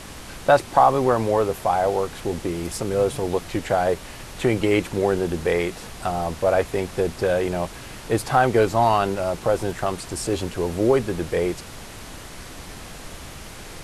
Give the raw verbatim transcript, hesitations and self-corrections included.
That's probably where more of the fireworks will be. Some of the others will look to try to engage more in the debate. Uh, but I think that, uh, you know, as time goes on, uh, President Trump's decision to avoid the debates